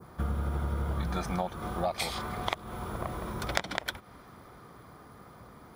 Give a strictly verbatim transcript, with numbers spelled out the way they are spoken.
it does not rattle.